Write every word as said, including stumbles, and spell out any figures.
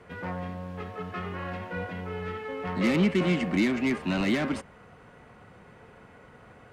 Леонид Ильич Брежнев на ноябрь